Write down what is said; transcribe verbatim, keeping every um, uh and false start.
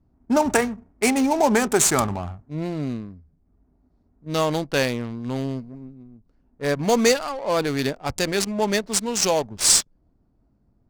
Não tem. Em nenhum momento esse ano, Marra. Hum. Não, não tenho. Não... É, momen... Olha, William, até mesmo momentos nos jogos.